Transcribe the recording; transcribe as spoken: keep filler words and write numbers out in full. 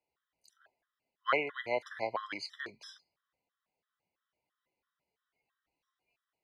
Why do we have to have all these kids?